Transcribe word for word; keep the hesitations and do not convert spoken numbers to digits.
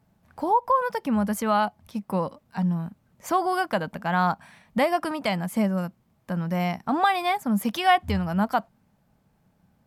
高校の時も私は結構あの総合学科だったから大学みたいな制度だったので、あんまりねその席替えっていうのがなかっ